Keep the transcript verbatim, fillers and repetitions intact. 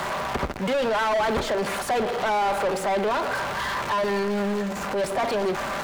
doing our addition side, uh, from sidewalk, and we're starting with